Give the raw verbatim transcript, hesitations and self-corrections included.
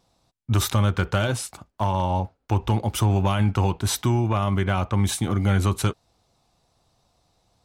dostanete test a po tom absolvování toho testu vám vydá ta místní organizace